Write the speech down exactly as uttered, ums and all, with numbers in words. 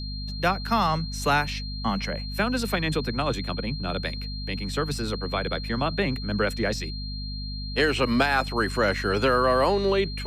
dot com slash entree. Found as a financial technology company, not a bank. Banking services are provided by Piermont Bank, member F D I C. Here's a math refresher. There are only